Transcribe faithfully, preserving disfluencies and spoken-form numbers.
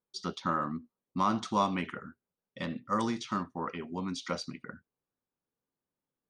the term "mantua maker", an early term for a women's dressmaker.